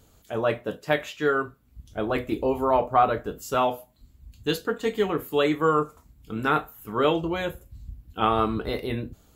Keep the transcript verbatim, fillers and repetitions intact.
I like the texture. I like the overall product itself. This particular flavor, I'm not thrilled with. Um, in